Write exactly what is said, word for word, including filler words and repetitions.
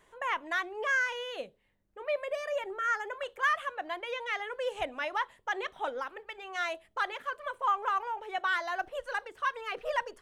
แบบนั้นไงน้องมีไม่ได้เรียนมาแล้วน้องมีกล้าทำแบบนั้นได้ยังไงแล้วน้องมีเห็นไหมว่าตอนนี้ผลลัพธ์มันเป็นยังไงตอนนี้เขาจะมาฟ้องร้องโรงพยาบาลแล้วแล้วพี่จะรับผิดชอบยังไงพี่รับผิด